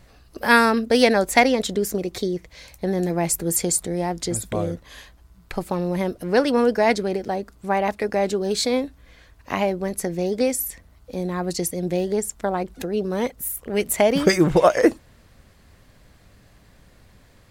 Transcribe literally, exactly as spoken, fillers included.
Um, but, you know, Teddy introduced me to Keith, and then the rest was history. I've just been performing with him. Really, when we graduated, like, right after graduation, I had went to Vegas, and I was just in Vegas for, like, three months with Teddy. Wait, what?